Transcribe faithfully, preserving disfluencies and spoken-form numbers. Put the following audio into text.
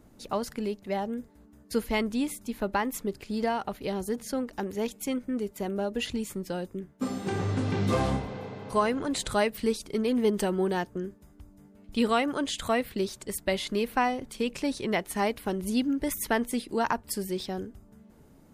ausgelegt werden, sofern dies die Verbandsmitglieder auf ihrer Sitzung am sechzehnten Dezember beschließen sollten. Räum- und Streupflicht in den Wintermonaten. Die Räum- und Streupflicht ist bei Schneefall täglich in der Zeit von sieben bis zwanzig Uhr abzusichern.